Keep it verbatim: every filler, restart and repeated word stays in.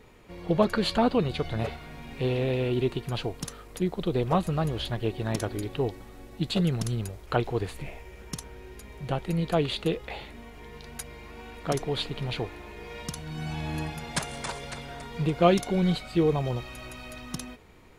捕獲した後にちょっとね、えー、入れていきましょう。ということで、まず何をしなきゃいけないかというと、いちにもににも外交ですね。伊達に対して外交していきましょう。で、外交に必要なもの。